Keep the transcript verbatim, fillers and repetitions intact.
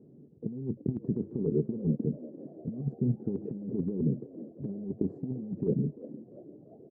Can you speak to the Fuller of Leamington and ask him for a change of raiment, planning to pursue my journey?